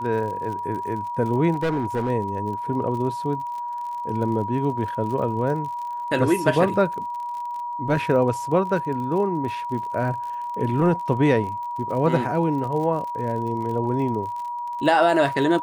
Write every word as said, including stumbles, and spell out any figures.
التلوين ده من زمان، يعني الفيلم الابيض والاسود لما بيجوا بيخلوه الوان تلوين بس بشري برضك بشر اه بس برضك اللون مش بيبقى اللون الطبيعي، بيبقى واضح مم. قوي ان هو يعني ملونينه. لا بقى انا بكلمك